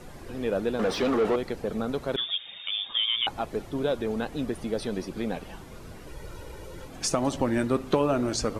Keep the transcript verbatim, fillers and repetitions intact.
General de la Nación luego de que Fernando Carrillo apertura de una investigación disciplinaria. Estamos poniendo toda nuestra